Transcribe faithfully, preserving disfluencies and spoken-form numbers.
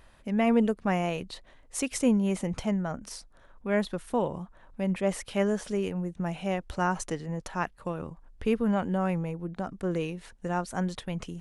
It made me look my age, sixteen years and ten months, whereas before, when dressed carelessly and with my hair plastered in a tight coil, people not knowing me would not believe that I was under twenty.